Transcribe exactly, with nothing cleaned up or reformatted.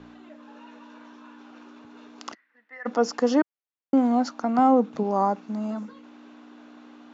сбер подскажи почему у нас каналы платные